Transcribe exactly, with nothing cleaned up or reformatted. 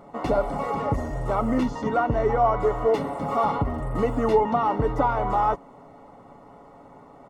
Yami Shila na yo de fo ha me di wo ma me time